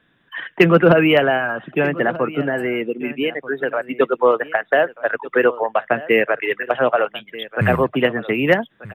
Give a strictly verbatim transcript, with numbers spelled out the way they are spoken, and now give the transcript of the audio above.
Tengo todavía la, últimamente la fortuna de dormir bien, entonces el ratito que puedo descansar me recupero con bastante rapidez. Me pasa algo a los niños. Recargo pilas enseguida